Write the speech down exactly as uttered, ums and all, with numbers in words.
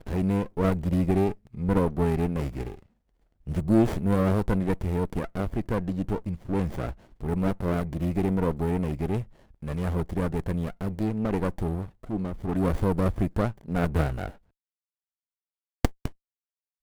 mwaka-inĩ wa ngiri igĩrĩ mĩrongo ĩrĩ na igĩrĩ. Njiguis nĩwe wahotanire kĩheo kĩa Africa Digital Influencer kũrĩ mwaka wa ngiri igĩrĩ mĩrongo ĩrĩ na igĩrĩ na nĩ ahotire athekania angĩ marĩ gatũ kuma bũrũri wa South Africa na Ghana.